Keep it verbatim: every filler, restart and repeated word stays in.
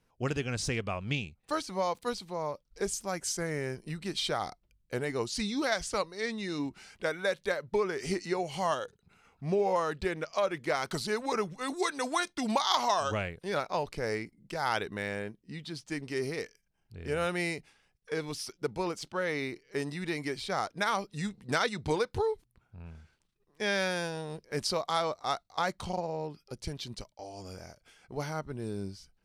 What are they going to say about me? First of all, first of all, it's like saying you get shot and they go, see, you had something in you that let that bullet hit your heart more than the other guy, because it would have, it wouldn't have went through my heart. Right. You're like, okay, got it, man. You just didn't get hit. Yeah. You know what I mean? It was the bullet sprayed and you didn't get shot. Now you now you bulletproof? Mm. And, and so I, I I called attention to all of that. What happened is